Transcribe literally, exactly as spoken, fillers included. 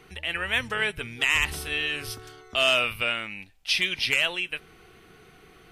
And remember the masses of um, chew jelly that